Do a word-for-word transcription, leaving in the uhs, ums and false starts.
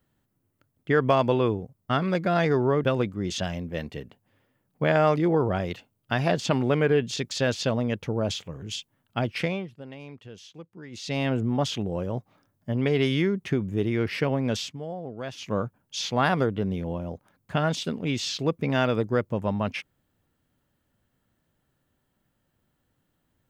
Dear Babalu, I'm the guy who wrote Belly Grease I invented. Well, you were right. I had some limited success selling it to wrestlers. I changed the name to Slippery Sam's Muscle Oil and made a YouTube video showing a small wrestler slathered in the oil, constantly slipping out of the grip of a much